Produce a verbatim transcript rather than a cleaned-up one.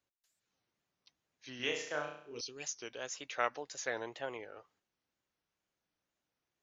Viesca was arrested as he traveled to San Antonio.